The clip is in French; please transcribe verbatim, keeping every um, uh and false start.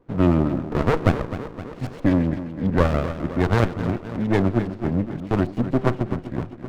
de repas, puisqu'il a été réactivé, il est à nouveau disponible sur le site de Pop Culture.